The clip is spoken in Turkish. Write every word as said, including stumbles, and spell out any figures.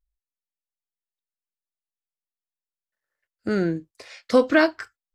Hımm. Toprak